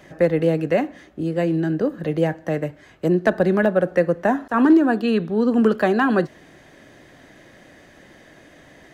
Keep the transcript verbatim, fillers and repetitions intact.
ರೆಡಿಯಾಗಿದೆ. ಈಗ ಇನ್ನೊಂದು ರೆಡಿ ಆಗ್ತಾ ಇದೆ. ಎಂತ ಪರಿಮಳ ಬರುತ್ತೆ ಗೊತ್ತಾ? ಸಾಮಾನ್ಯವಾಗಿ ಬೂದುಗುಂಬಳಕಾಯಿನ